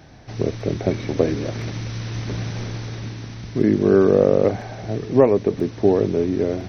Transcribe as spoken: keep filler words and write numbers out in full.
lived in Pennsylvania. We were uh, relatively poor in the uh,